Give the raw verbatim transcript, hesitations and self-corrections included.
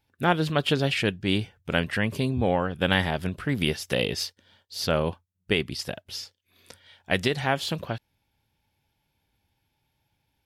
Not as much as I should be, but I'm drinking more than I have in previous days. So, baby steps. I did have some questions.